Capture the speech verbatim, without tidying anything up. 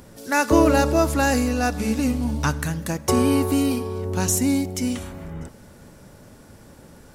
Nagula pofla ila bilimu Akanka T V Pasiti